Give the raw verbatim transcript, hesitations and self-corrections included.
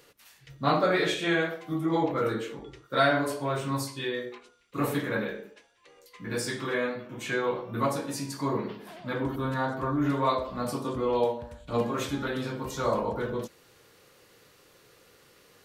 Mám tady ještě tu druhou perličku, která je od společnosti Profikredit, kde si klient půjčil dvacet tisíc korun. Nebudu to nějak prodlužovat, na co to bylo, proč ty peníze potřeboval. Opět